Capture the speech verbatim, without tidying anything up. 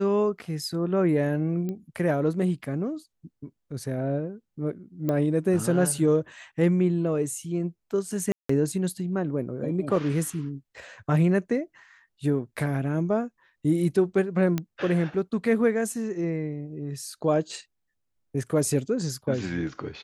que eso lo habían creado los mexicanos. O sea, no- imagínate, eso Ah, nació en mil novecientos sesenta y dos, si no estoy mal. Bueno, ahí me corrige uf. si. Imagínate, yo, caramba. Y, y tú, per- por ejem- por ejemplo, tú que juegas eh, eh, squash, squash, ¿cierto? Es Sí, squash. sí, squash.